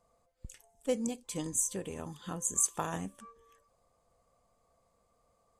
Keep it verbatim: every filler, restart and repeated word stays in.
The Nicktoons studio houses five